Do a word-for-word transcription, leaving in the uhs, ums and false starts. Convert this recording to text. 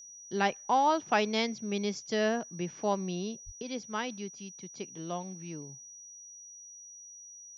Like all finance minister before me, it is my duty to take the long view.